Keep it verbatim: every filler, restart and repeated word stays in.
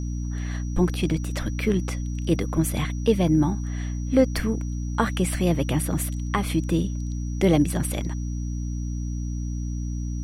ponctué de titres cultes et de concerts événements, le tout orchestré avec un sens affûté de la mise en scène.